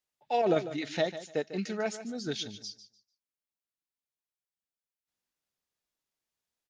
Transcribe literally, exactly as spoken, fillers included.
All of the effects that interest musicians.